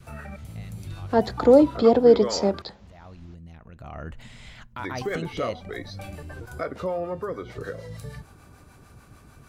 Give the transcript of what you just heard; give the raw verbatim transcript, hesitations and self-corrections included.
Открой первый рецепт. I think that